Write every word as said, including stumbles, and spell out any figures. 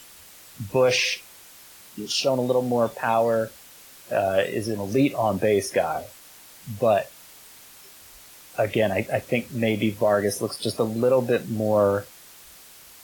Bush is shown a little more power, uh, is an elite on-base guy. But, again, I, I think maybe Vargas looks just a little bit more